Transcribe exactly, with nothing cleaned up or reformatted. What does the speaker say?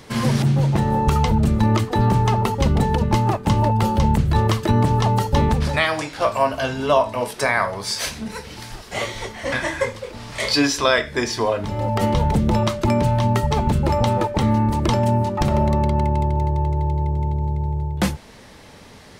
Now we put on a lot of dowels. Just like this one.